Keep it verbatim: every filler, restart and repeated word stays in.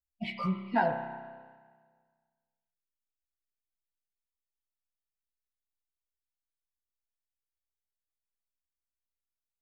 É complicado.